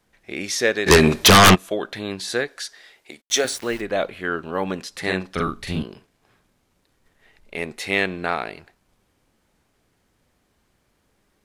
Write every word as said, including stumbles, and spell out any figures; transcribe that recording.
He said it in John fourteen six. He just laid it out here in Romans ten thirteen and ten nine.